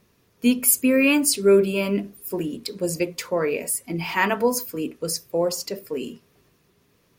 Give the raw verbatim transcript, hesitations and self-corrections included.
The experienced Rhodian fleet was victorious and Hannibal's fleet was forced to flee.